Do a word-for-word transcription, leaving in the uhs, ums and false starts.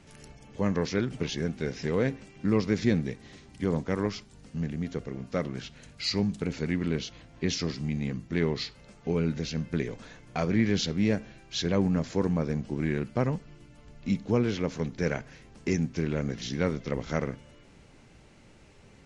Juan Rosell, presidente de C O E, los defiende. Yo, don Carlos, me limito a preguntarles, ¿son preferibles esos mini empleos o el desempleo? ¿Abrir esa vía será una forma de encubrir el paro? ¿Y cuál es la frontera entre la necesidad de trabajar